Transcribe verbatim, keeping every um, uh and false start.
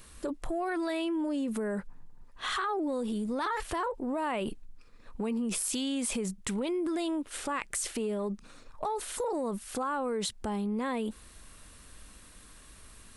The poor lame weaver! How will he laugh outright when he sees his dwindling flax field all full of flowers by night?